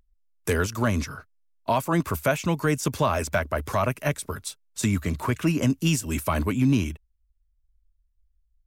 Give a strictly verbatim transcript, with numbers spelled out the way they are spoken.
There's Grainger, offering professional-grade supplies backed by product experts so you can quickly and easily find what you need.